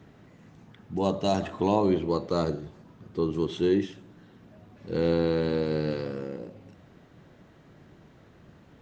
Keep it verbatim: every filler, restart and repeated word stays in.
Boa tarde, Clóvis. Boa tarde a todos vocês. É...